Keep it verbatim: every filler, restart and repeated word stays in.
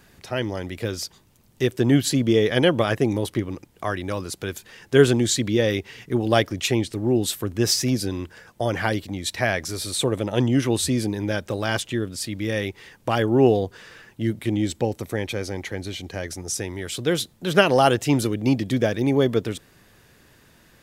timeline, because if the new C B A, and everybody, I think most people already know this, but if there's a new C B A, it will likely change the rules for this season on how you can use tags. This is sort of an unusual season in that the last year of the C B A, by rule, you can use both the franchise and transition tags in the same year. So there's there's not a lot of teams that would need to do that anyway, but there's